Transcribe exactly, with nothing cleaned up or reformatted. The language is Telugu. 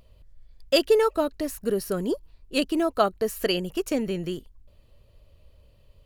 ఎఖినోకాక్టస్ గ్రుసోనీ ఎఖినోకాక్టస్ శ్రేణికి చెందింది.